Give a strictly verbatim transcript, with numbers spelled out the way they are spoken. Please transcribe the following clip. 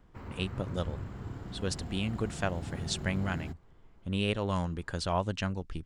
ate but little, so as to be in good fettle for his spring running, and he ate alone because all the jungle people